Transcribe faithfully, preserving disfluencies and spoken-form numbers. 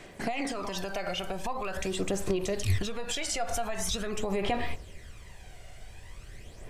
chęcią też do tego, żeby w ogóle w czymś uczestniczyć, żeby przyjść i obcować z żywym człowiekiem.